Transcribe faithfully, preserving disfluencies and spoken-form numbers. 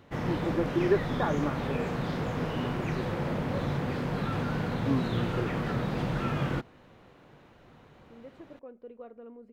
I progetti universitari, ma invece per quanto riguarda la musica